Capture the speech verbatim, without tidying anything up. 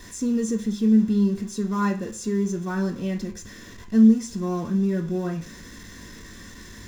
It seemed as if a human being could survive that series of violent antics, and least of all, a mere boy.